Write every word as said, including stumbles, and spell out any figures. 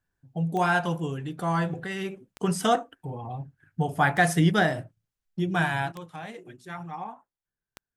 Hôm qua tôi vừa đi coi một cái concert của một vài ca sĩ về, nhưng mà tôi thấy ở trong đó